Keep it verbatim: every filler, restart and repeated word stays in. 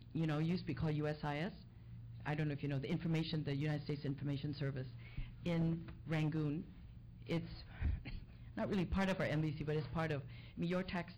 you know, used to be called U S I S. I don't know if you know the information, the United States Information Service in Rangoon. It's not really part of our embassy, but it's part of, I mean, your tax